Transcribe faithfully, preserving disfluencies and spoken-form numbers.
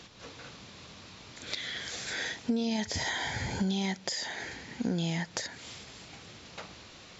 Нет, нет, нет.